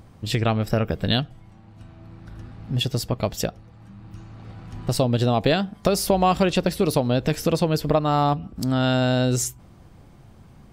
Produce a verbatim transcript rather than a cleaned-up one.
Dzisiaj gramy w te rokety, nie? Myślę, że to jest spoko opcja. Ta słoma będzie na mapie. To jest słoma, chodzi o teksturę słomy. Tekstura słomy jest pobrana e, z